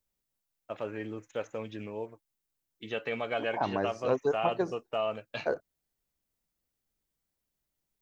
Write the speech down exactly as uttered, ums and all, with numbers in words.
a fazer ilustração de novo. E já tem uma galera que ah, já tá avançada total, né?